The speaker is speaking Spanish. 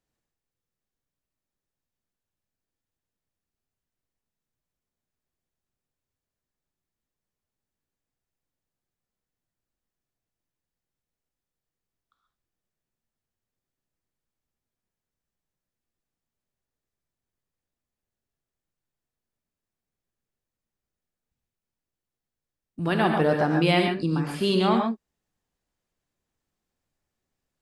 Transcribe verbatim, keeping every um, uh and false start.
Bueno, pero también imagino